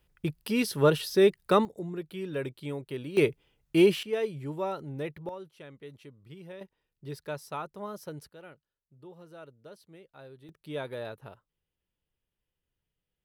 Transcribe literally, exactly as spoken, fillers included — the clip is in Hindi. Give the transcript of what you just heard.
इक्कीस वर्ष से कम उम्र की लड़कियों के लिए एशियाई युवा नेटबॉल चैम्पियनशिप भी है, जिसका सातवां संस्करण दो हजार दस में आयोजित किया गया था।